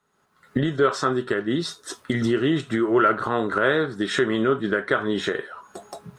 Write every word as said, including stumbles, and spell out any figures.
Leader syndicaliste, il dirige du haut la grande grève des cheminots du Dakar-Niger.